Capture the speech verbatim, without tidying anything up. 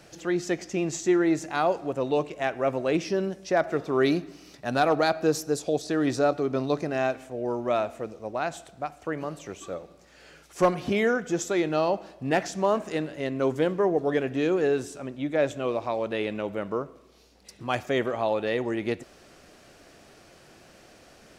three sixteen series out with a look at Revelation chapter three, and that'll wrap this, this whole series up that we've been looking at for, uh, for the last about three months or so. From here, just so you know, next month in, in November, what we're going to do is, I mean, you guys know the holiday in November, my favorite holiday, where you get